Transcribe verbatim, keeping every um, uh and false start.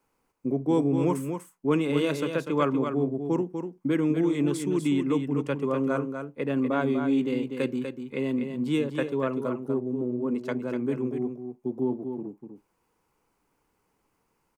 ngu goobu murf woni e yeeso tatiwal mo googu pour mbeɗu ngu ina suuɗi lobbudu tatiwal ngal eɗen mbaawi wiide kadi eɗen njiya tatiwal ngal googu mum woni caggal mbeɗu ngu ngu googu pour